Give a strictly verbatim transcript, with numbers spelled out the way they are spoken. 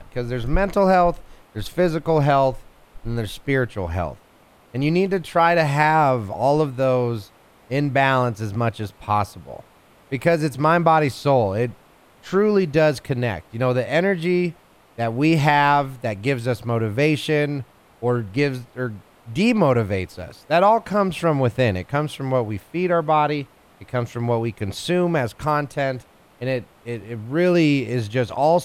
Because there's mental health, there's physical health, and there's spiritual health. And you need to try to have all of those in balance as much as possible. Because it's mind, body, soul. It truly does connect. You know, the energy that we have that gives us motivation or gives or demotivates us, that all comes from within. It comes from what we feed our body. It comes from what we consume as content. And it, it, it really is just all